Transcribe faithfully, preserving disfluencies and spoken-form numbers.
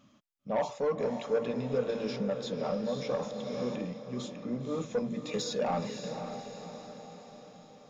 Nachfolger im Tor der niederländischen Nationalmannschaft wurde Just Göbel von Vitesse Arnhem.